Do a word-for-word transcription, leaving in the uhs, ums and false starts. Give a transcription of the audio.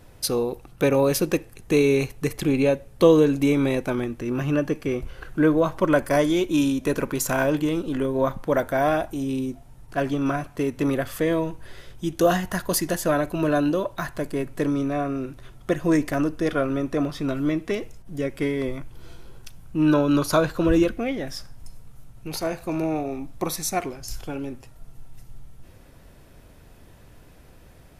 Eso, pero eso te, te destruiría todo el día inmediatamente. Imagínate que luego vas por la calle y te tropieza alguien y luego vas por acá y alguien más te, te mira feo y todas estas cositas se van acumulando hasta que terminan perjudicándote realmente emocionalmente, ya que no, no sabes cómo lidiar con ellas, no sabes cómo procesarlas realmente.